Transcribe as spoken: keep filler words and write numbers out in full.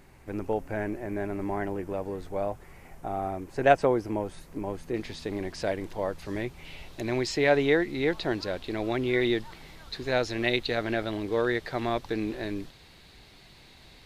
in the bullpen and then on the minor league level as well. Um, so that's always the most most interesting and exciting part for me. And then we see how the year year turns out. You know, one year, you two thousand eight, you have an Evan Longoria come up and, and